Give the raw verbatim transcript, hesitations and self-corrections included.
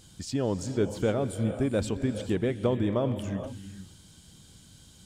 Ici, on dit de différentes unités de la Sûreté du Québec, dont des membres du